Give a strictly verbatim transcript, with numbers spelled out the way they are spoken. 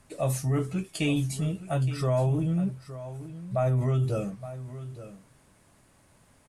Of replicating a drawing by Rodin.